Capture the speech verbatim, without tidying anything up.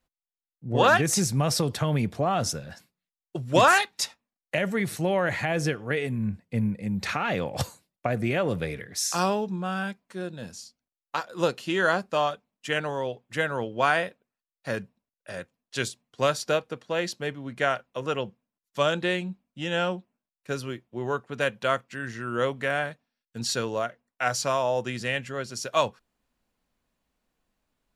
What? This is Muscle Tommy Plaza. What? It's, every floor has it written in, in tile by the elevators. Oh my goodness. I, look here, I thought General General Wyatt had had just plussed up the place. Maybe we got a little funding, you know, because we, we worked with that Doctor Giraud guy. And so like I saw all these androids. I said, oh,